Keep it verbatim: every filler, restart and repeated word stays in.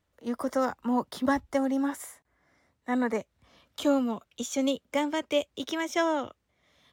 いうことはもう決まっております。なので今日も一緒に頑張っていきましょう。